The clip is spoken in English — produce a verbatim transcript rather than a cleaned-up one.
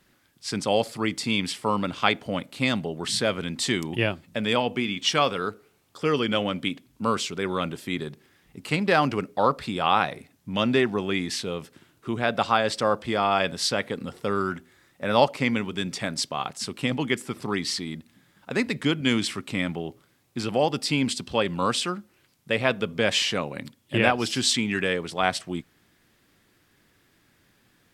since all three teams, Furman, High Point, Campbell, were seven and two, yeah. and they all beat each other. Clearly, no one beat Mercer; they were undefeated. It came down to an R P I Monday release of who had the highest R P I, and the second and the third, and it all came in within ten spots. So Campbell gets the three seed. I think the good news for Campbell is of all the teams to play Mercer, they had the best showing, and yes. that was just senior day. It was last week.